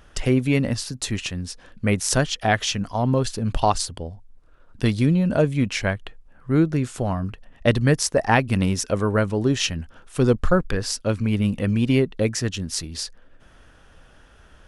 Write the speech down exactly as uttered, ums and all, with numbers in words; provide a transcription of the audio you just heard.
Batavian institutions made such action almost impossible. The Union of Utrecht, rudely formed, admits the agonies of a revolution for the purpose of meeting immediate exigencies.